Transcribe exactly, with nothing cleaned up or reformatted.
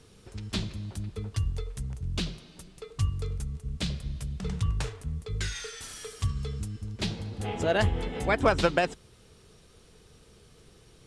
Sarah, what was the best